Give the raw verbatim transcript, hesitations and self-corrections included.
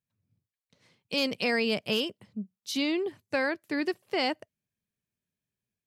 In Area eight, June third through the fifth,